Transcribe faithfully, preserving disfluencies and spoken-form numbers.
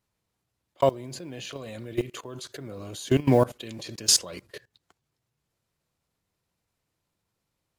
Pauline's initial amity towards Camillo soon morphed into dislike.